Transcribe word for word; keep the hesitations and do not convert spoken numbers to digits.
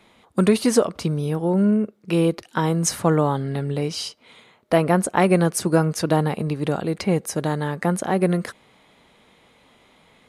Und durch diese Optimierung geht eins verloren, nämlich dein ganz eigener Zugang zu deiner Individualität, zu deiner ganz eigenen Kraft.